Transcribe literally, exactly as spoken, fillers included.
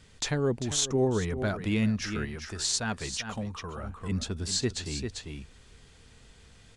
Terrible story about the entry of this savage conqueror into the city.